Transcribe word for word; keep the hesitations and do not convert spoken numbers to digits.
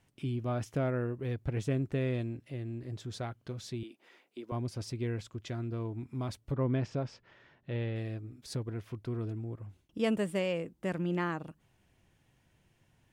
y va a estar eh, presente en, en, en sus actos y, y vamos a seguir escuchando más promesas eh, sobre el futuro del muro. Y antes de terminar,